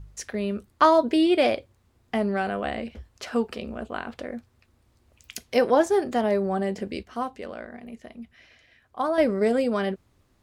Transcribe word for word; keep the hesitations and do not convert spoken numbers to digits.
scream, "I'll beat it," and run away, choking with laughter. It wasn't that I wanted to be popular or anything. All I really wanted